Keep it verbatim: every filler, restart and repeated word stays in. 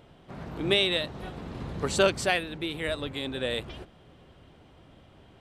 We made it. We're so excited to be here at Lagoon today.